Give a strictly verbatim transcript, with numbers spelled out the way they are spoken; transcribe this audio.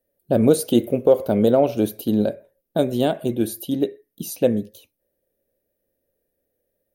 La mosquée comporte un mélange de style indien et de style islamique.